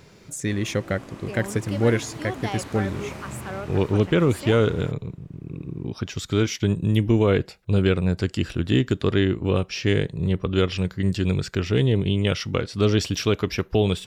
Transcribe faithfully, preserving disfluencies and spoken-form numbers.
Или еще как-то? Как с этим борешься, как ты это используешь? Во-первых, я хочу сказать, что не бывает, наверное, таких людей, которые вообще не подвержены когнитивным искажениям и не ошибаются. Даже если человек вообще полностью